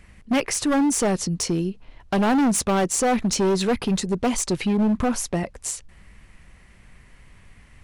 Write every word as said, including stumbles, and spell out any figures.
Next to uncertainty, an uninspired certainty is wrecking to the best of human prospects.